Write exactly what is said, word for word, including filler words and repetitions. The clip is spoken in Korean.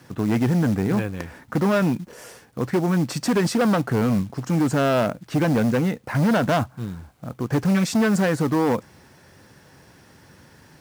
또 얘기를 했는데요. 네네. 그동안 어떻게 보면 지체된 시간만큼 국정조사 기간 연장이 당연하다. 음. 또 대통령 신년사에서도